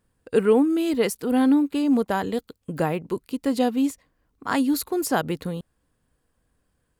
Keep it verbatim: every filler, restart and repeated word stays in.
روم میں ریستورانوں کے متعلق گائیڈ بک کی تجاویز مایوس کن ثابت ہوئیں۔